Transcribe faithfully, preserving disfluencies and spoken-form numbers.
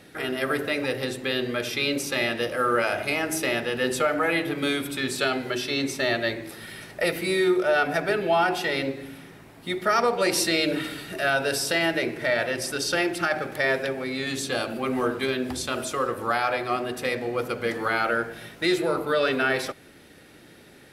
And everything that has been machine sanded or uh, hand sanded, and so I'm ready to move to some machine sanding. If you um, have been watching, you've probably seen uh, this sanding pad. It's the same type of pad that we use um, when we're doing some sort of routing on the table with a big router. These work really nice.